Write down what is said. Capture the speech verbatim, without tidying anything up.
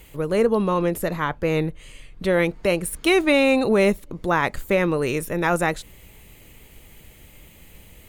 relatable moments that happen during Thanksgiving with Black families. And that was actually